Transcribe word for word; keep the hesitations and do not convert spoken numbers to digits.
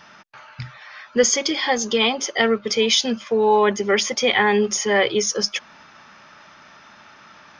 The city has gained a reputation for diversity and uh, is Australia's